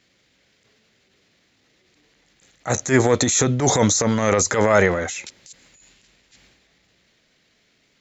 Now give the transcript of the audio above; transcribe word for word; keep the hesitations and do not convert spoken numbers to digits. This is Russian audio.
А ты вот еще духом со мной разговариваешь.